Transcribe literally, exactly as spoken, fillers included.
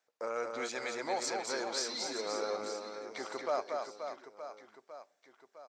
Euh, deuxième élément, c'est vrai aussi, euh, quelque part, quelque part, quelque part, quelque part, quelque part.